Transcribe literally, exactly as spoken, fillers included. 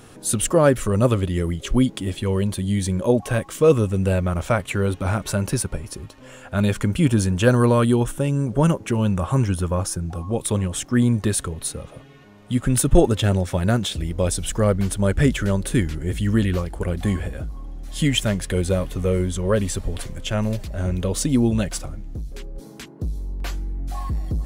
Subscribe for another video each week if you're into using old tech further than their manufacturers perhaps anticipated. And if computers in general are your thing, why not join the hundreds of us in the What's on Your Screen Discord server. You can support the channel financially by subscribing to my Patreon too if you really like what I do here. Huge thanks goes out to those already supporting the channel, and I'll see you all next time.